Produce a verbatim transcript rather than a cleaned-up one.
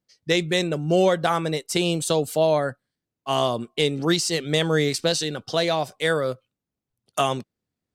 they've been the more dominant team so far um, in recent memory, especially in the playoff era. Um,